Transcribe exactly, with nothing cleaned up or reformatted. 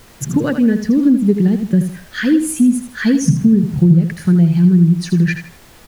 Als Koordinatorin sie begleitet das High Seas High School Projekt von der Hermann-Dietz-Schule